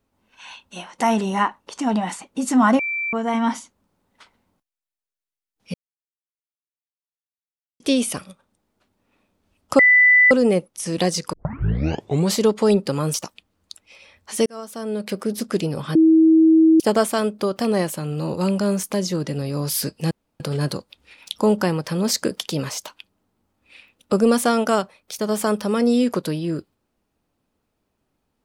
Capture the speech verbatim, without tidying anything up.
えー、お便りが来ております。いつもありがとうございます。T さん。コルネッツラジコ。面白ポイント満載。長谷川さんの曲作りの話、北田さんと棚谷さんの湾岸スタジオでの様子などなど、今回も楽しく聞きました。小熊さんが北田さんたまに言うこと言う